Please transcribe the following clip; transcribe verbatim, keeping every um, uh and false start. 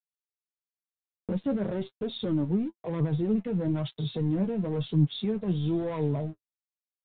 Les seves restes són avui a la Basílica de Nostra Senyora de l'Assumpció de Zwolle.